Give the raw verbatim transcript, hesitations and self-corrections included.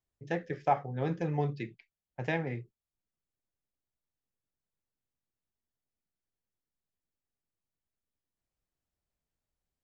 محتاج تفتحه لو انت المنتج، هتعمل ايه؟